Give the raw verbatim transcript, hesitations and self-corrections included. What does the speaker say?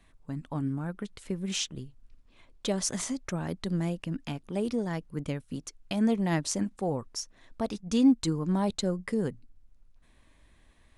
went on Margaret feverishly, just as I tried to make him act ladylike with their feet and their knives and forks, but it didn't do a mite of good.